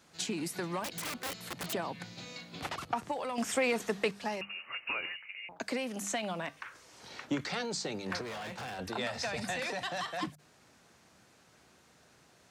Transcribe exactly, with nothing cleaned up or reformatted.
Choose the right tablet for the job. I've brought along three of the big players. I could even sing on it. You can sing into okay. the iPad, I'm yes. I'm not going to.